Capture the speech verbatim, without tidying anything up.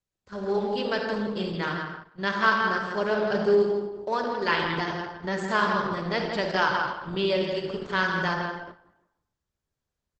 ꯊꯧꯑꯣꯡꯒꯤ ꯃꯇꯨꯡ ꯏꯟꯅ, ꯅꯍꯥꯛꯅ ꯐꯣꯔꯝ ꯑꯗꯨ ꯑꯣꯟꯂꯥꯏꯟꯗ, ꯅꯁꯥꯃꯛꯅ ꯅꯠꯇ꯭ꯔꯒ ꯃꯦꯜꯒꯤ ꯈꯨꯠꯊꯥꯡꯗ